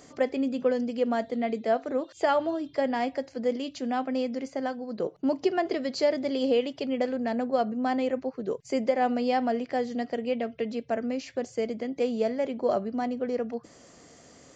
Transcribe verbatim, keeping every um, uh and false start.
ಪ್ರತಿನಿಧಿಗಳೊಂದಿಗೆ ಮಾತನಾಡಿದ ಅವರು ಸಾಮೂಹಿಕ ನಾಯಕತ್ವದಲ್ಲಿ ಚುನಾವಣೆ ಎದುರಿಸಲಾಗುವುದು. ಮುಖ್ಯಮಂತ್ರಿ ವಿಚಾರದಲ್ಲಿ ಹೇಳಿಕೆ ನೀಡಲು ನನಗೂ ಅಭಿಮಾನ ಇರಬಹುದು. ಸಿದ್ದರಾಮಯ್ಯ, ಮಲ್ಲಿಕಾರ್ಜುನ ಖರ್ಗೆ, ಡಾಕ್ಟರ್ ಜಿ ಪರಮೇಶ್ವರ್ ಸೇರಿದಂತೆ ಎಲ್ಲರಿಗೂ ಅಭಿಮಾನಿಗಳು ಇರಬಹುದು.